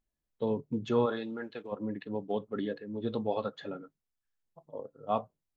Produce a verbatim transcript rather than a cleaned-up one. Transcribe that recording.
तो जो अरेंजमेंट थे गवर्नमेंट के वो बहुत बढ़िया थे, मुझे तो बहुत अच्छा लगा। और आप